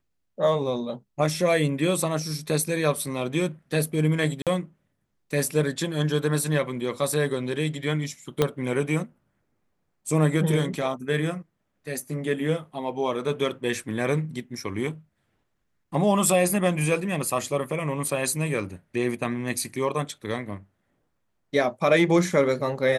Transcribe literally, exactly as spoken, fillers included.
Allah Allah. Aşağı in diyor. Sana şu şu testleri yapsınlar diyor. Test bölümüne gidiyorsun. Testler için önce ödemesini yapın diyor. Kasaya gönderiyor. Gidiyorsun üç buçuk dört bin lira ödüyorsun. Sonra götürüyorsun Hı. kağıdı veriyorsun. Testin geliyor ama bu arada dört beş milyarın gitmiş oluyor. Ama onun sayesinde ben düzeldim yani saçlarım falan onun sayesinde geldi. D vitamini eksikliği oradan çıktı kanka. Ya parayı boş ver be kanka